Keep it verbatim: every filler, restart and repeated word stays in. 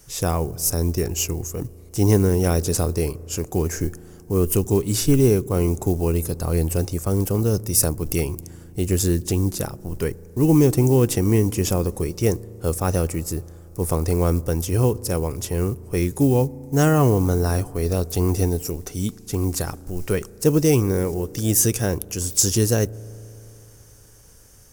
下午三点十五分。今天呢要来介绍的电影是过去我有做过一系列关于库伯利克导演专题放映中的第三部电影，也就是金甲部队。如果没有听过前面介绍的鬼店和发条橘子，不妨听完本集后再往前回顾哦。那让我们来回到今天的主题，金甲部队。这部电影呢，我第一次看就是直接在